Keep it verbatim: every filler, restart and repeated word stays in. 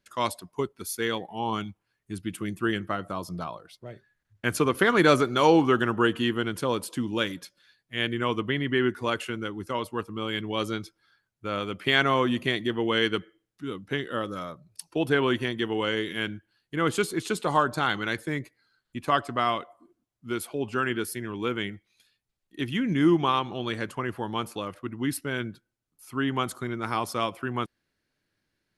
cost to put the sale on is between three and five thousand dollars. Right. And so the family doesn't know they're going to break even until it's too late. And, you know, the Beanie Baby collection that we thought was worth a million wasn't. The the piano you can't give away, the or the pool table you can't give away. And, you know, it's just it's just a hard time. And I think you talked about this whole journey to senior living. If you knew mom only had twenty-four months left, would we spend three months cleaning the house out, three months